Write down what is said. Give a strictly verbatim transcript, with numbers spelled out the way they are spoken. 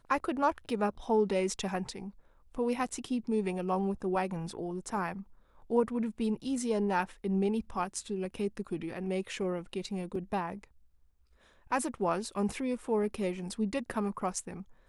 I could not give up whole days to hunting, for we had to keep moving along with the wagons all the time, or it would have been easy enough in many parts to locate the kudu and make sure of getting a good bag. As it was, on three or four occasions we did come across them,